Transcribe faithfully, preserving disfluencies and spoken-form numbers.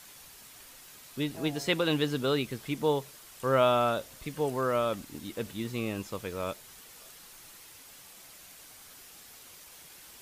We we disabled invisibility because people were uh people were uh abusing it and stuff like that.